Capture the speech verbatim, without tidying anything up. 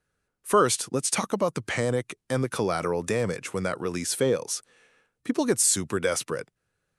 First, let's talk about the panic and the collateral damage when that release fails. People get super desperate.